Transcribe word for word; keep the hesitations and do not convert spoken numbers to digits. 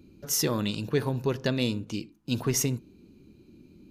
in quei comportamenti, in quei sentimenti